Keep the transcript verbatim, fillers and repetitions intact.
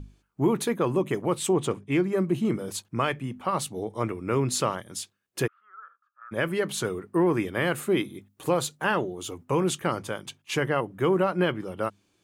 We'll take a look at what sorts of alien behemoths might be possible under known science. To hear every episode early and ad-free, plus hours of bonus content, check out go dot nebula dot com.